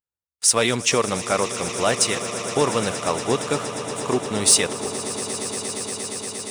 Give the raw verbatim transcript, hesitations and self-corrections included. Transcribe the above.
В своем черном коротком платье, порванных колготках, в крупную сетку.